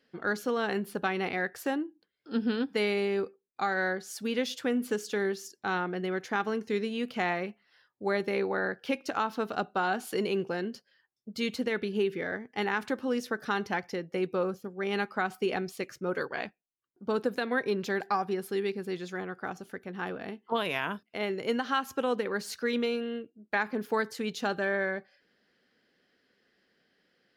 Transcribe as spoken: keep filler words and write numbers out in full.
Ursula and Sabina Eriksson. Mm-hmm. They are Swedish twin sisters, um, and they were traveling through the U K, where they were kicked off of a bus in England due to their behavior. And after police were contacted, they both ran across the M six motorway. Both of them were injured, obviously, because they just ran across a freaking highway. Well, yeah. And in the hospital, they were screaming back and forth to each other.